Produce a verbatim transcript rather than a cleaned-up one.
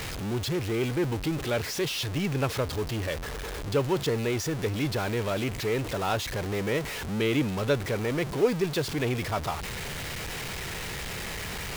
مجھے railway booking clerk سے شدید نفرت ہوتی ہے جب وہ چنئی سے دہلی جانے والی ٹرین تلاش کرنے میں میری مدد کرنے میں کوئی دلچسپی نہیں دکھاتا۔